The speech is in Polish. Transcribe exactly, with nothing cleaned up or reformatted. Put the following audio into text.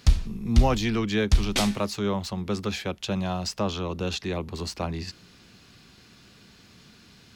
Młodzi ludzie, którzy tam pracują, są bez doświadczenia, starzy odeszli albo zostali.